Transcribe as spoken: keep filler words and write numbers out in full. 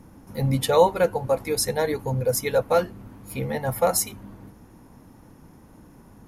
En dicha obra compartió escenario con Graciela Pal, Ximena Fassi.